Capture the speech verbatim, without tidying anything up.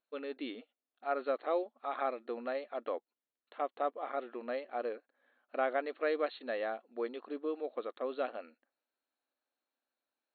मोनो दि आरजाथाव आहार दौनाय आदब, थाब थाब आहार दौनाय आरो रागानिफ्राय बासिनाया बयनिख्रुइबो मख'जाथाव जाहोन।